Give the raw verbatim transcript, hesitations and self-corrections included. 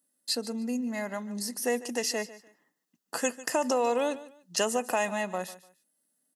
Yaşadım bilmiyorum. Müzik zevki de şey kırka doğru caza kaymaya baş.